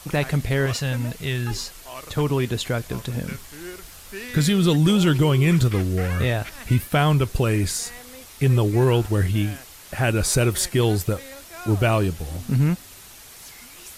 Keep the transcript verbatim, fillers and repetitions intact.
that comparison is totally destructive to him. Because he was a loser going into the war. Yeah. He found a place in the world where he had a set of skills that were valuable. Mm-hmm.